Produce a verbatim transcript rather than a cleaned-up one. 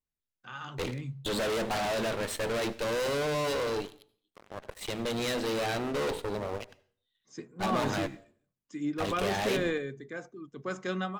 Ah, ok. Eh, yo ya había pagado la reserva y todo, y como recién venía llegando, fue como bueno. Sí, no, sí, sí, lo malo es que te, quedas, te puedes quedar una,